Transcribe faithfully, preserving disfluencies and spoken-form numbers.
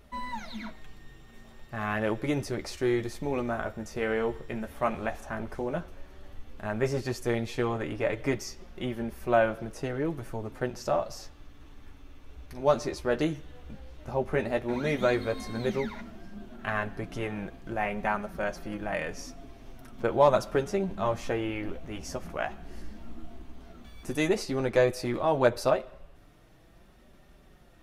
And it will begin to extrude a small amount of material in the front left hand corner. And this is just to ensure that you get a good even flow of material before the print starts. And once it's ready, the whole print head will move over to the middle and begin laying down the first few layers. But while that's printing, I'll show you the software. To do this, you want to go to our website,